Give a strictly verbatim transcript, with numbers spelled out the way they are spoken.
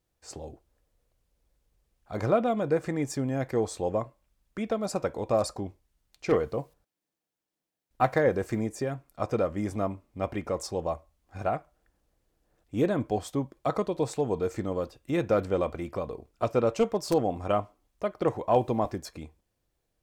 slov. Ak hľadáme definíciu nejakého slova, pýtame sa tak otázku, čo je to? Aká je definícia, a teda význam napríklad slova hra? Jeden postup, ako toto slovo definovať, je dať veľa príkladov. A teda čo pod slovom hra, tak trochu automaticky